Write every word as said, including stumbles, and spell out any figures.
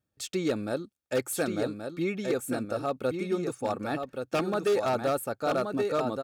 HTML, XML, PDF ನಂತಹ ಪ್ರತಿಯೊಂದು format ತಮ್ಮದೇ ಆದ ಸಕಾರಾತ್ಮಕ